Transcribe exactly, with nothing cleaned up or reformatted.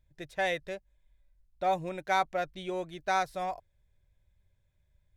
छथि तऽ हुनका प्रतियोगितासँ